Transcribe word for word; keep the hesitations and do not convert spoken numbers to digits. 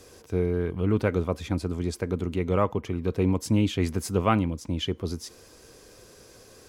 lutego dwa tysiące dwudziestego drugiego roku, czyli do tej mocniejszej, zdecydowanie mocniejszej pozycji